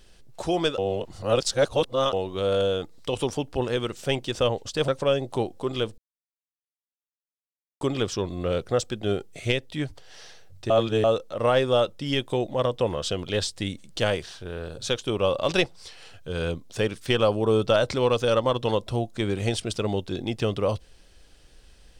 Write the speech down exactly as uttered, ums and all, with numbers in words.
komið og Skekkhotna og uh, Doktorfútból hefur fengið þá Stefán Fræðing og Gunnleif Gunnleifsson uh, knattspyrnu hetju til að ræða Diego Maradona sem lést í gær uh, sextugur að aldri. Uh, þeir félagar voru auðvitað ellefu ára þegar Maradona tók yfir heimsmeistaramótið nítján hundruð áttatíu